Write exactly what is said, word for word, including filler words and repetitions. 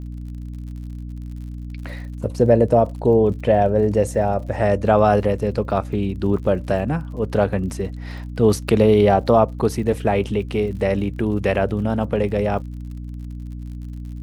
सबसे पहले तो आपको ट्रैवल, जैसे आप हैदराबाद रहते हैं तो काफ़ी दूर पड़ता है ना उत्तराखंड से, तो उसके लिए या तो आपको सीधे फ़्लाइट लेके दिल्ली टू देहरादून आना पड़ेगा, या